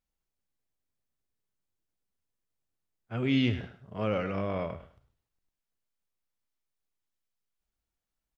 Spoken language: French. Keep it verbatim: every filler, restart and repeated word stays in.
Ah oui, oh là là.